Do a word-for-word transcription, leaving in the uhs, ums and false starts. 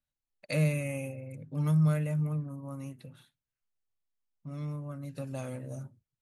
Eh, unos muebles muy, muy bonitos, muy, muy bonitos, la verdad.